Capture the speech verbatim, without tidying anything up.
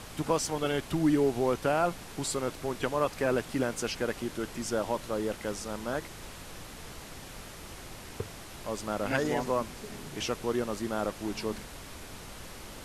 Tudjuk azt mondani, hogy túl jó voltál, huszonöt pontja maradt, kell egy kilences kerekítő, hogy tizenhatra érkezzen meg. Az már a helyén van, és akkor jön az imára kulcsolt